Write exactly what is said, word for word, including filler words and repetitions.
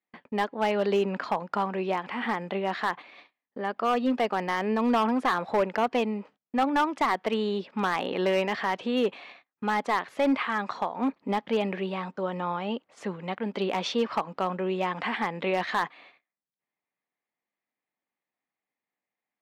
นักไวโอลินของกองดุริยางค์ทหารเรือค่ะแล้วก็ยิ่งไปกว่านั้นน้องๆทั้งสามคนก็เป็นน้องๆจ่าตรีใหม่เลยนะคะที่มาจากเส้นทางของนักเรียนดุริยางค์ตัวน้อยสู่นักดนตรีอาชีพของกองดุริยางค์ทหารเรือค่ะ